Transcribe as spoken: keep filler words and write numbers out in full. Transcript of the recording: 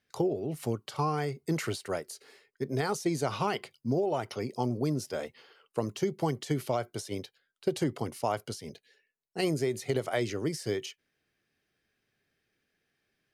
call for Thai interest rates. It now sees a hike, more likely on Wednesday, from two point two five percent to two point five percent. A N Z's Head of Asia Research,